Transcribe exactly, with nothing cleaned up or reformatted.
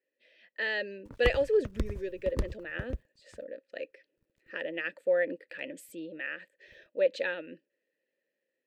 Um, but I also was really, really good at mental math. Just sort of like had a knack for it and could kind of see math, which um,